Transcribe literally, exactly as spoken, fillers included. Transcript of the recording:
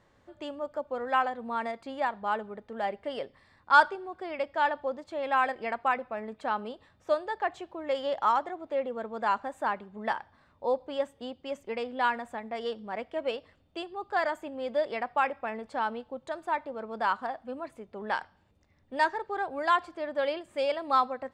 திமுக பொருளாளருமான D R Balu விடுத்துள்ள அறிக்கையில், அதிமுக இடைக்கால பொதுச் செயலாளர் எடப்பாடி பழனிசாமி சொந்த கட்சிக்குள்ளேயே ஆதரவு தேடி வருவதாக சாடியுள்ளார். ஓபிஎஸ் இபிஎஸ் இடையிலான சண்டையை மறைக்கவே திமுக அரசின் மீது எடப்பாடி பழனிசாமி குற்றம் சாட்டி வருவதாக விமர்சித்துள்ளார். நகர்ப்புற உள்ளாட்சி தேர்தலில் சேலம் மாவட்டத்தில்